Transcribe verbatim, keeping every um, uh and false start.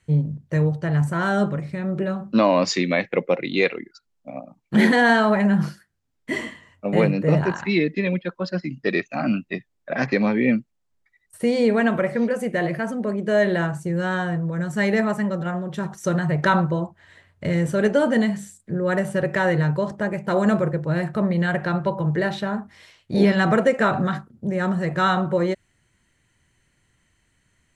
Sí. ¿Te gusta el asado, por ejemplo? No, sí, maestro parrillero. Yo soy. Ah, uf. Ah, bueno, Ah, bueno, este, entonces ah, sí, eh, tiene muchas cosas interesantes. Gracias, más bien. sí, bueno, por ejemplo, si te alejas un poquito de la ciudad, en Buenos Aires vas a encontrar muchas zonas de campo. Eh, sobre todo tenés lugares cerca de la costa, que está bueno porque podés combinar campo con playa. Y Uf, en la parte ca- más, digamos, de campo y